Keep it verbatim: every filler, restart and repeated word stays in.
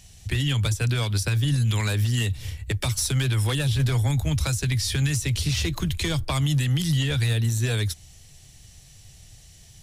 Pays ambassadeur de sa ville dont la vie est parsemée de voyages et de rencontres, a sélectionné ses clichés coup de cœur parmi des milliers réalisés avec